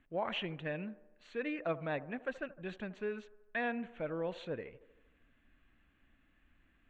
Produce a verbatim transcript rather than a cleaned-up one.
Washington, city of magnificent distances and federal city.